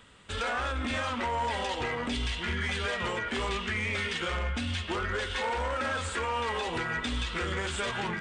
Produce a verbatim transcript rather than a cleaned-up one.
Mi amor, mi vida no te olvida, vuelve corazón, regresa junto.